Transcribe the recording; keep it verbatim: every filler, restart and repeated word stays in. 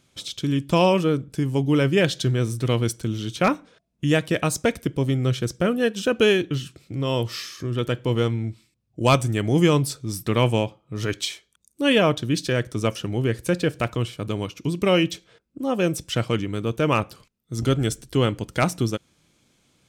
Czyli to, że ty w ogóle wiesz, czym jest zdrowy styl życia i jakie aspekty powinno się spełniać, żeby, no, że tak powiem, ładnie mówiąc, zdrowo żyć. No i ja oczywiście, jak to zawsze mówię, chcecie w taką świadomość uzbroić, no więc przechodzimy do tematu. Zgodnie z tytułem podcastu